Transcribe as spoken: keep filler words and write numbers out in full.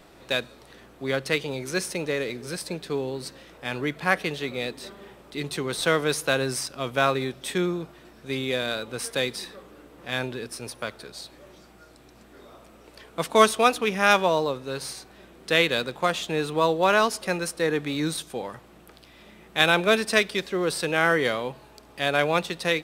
that we are taking existing data, existing tools, and repackaging it into a service that is of value to the, uh, the state and its inspectors. Of course, once we have all of this data, the question is, well, what else can this data be used for? And I'm going to take you through a scenario, and I want you to take